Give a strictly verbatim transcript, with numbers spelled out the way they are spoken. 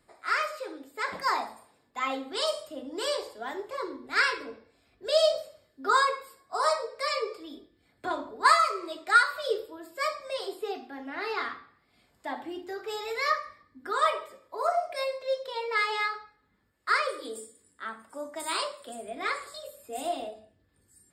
Ashram Sakar, thy Vaithine Swantam Nadu, means God's own country. भगवान ने काफी फुर्सत में इसे बनाया, तभी तो केरला God's own country कहलाया। आइए आपको कराएं केरला की सैर।